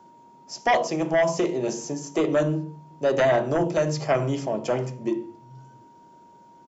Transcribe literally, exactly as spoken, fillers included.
Sport Singapore said in a statement that there are no plans currently for a joint bid.